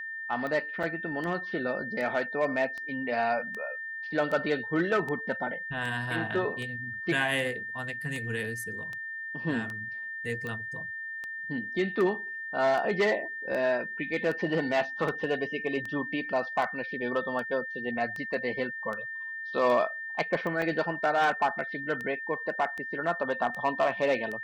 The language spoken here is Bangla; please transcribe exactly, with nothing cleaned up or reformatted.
আমাদের একটা সময় কিন্তু মনে হচ্ছিল যে হয়তো ম্যাচ ইন্ডিয়া শ্রীলঙ্কার দিকে ঘুরলেও ঘুরতে পারে, হ্যাঁ হ্যাঁ, কিন্তু ইন- ঠিক প্রায় অনেকখানি ঘুরে গেছিল। হুম হ্যাঁ, আমি দেখলাম তো। হুম কিন্তু আহ, এই যে ক্রিকেট হচ্ছে যে ম্যাচ তো হচ্ছে যে বেসিক্যালি জুটি প্লাস পার্টনারশিপ, এগুলো তোমাকে হচ্ছে যে ম্যাচ জিতাতে হেল্প করে। তো একটা সময় গিয়ে যখন তারা পার্টনারশিপ গুলো ব্রেক করতে পারতেছিল না, তবে তার তখন তারা হেরে গেল।